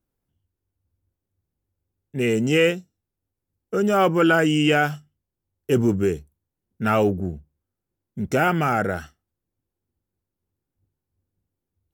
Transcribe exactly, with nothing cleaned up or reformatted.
na-enye onye ọbụla yi ya ebube na ugwu nke a maara